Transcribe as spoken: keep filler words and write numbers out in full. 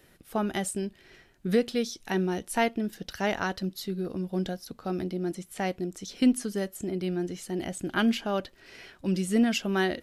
vorm Essen wirklich einmal Zeit nimmt für drei Atemzüge, um runterzukommen, indem man sich Zeit nimmt, sich hinzusetzen, indem man sich sein Essen anschaut, um die Sinne schon mal